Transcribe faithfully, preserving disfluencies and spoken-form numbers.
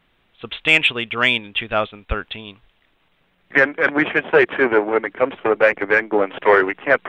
substantially drained in two thousand thirteen. And, and we should say, too, that when it comes to the Bank of England story, we can't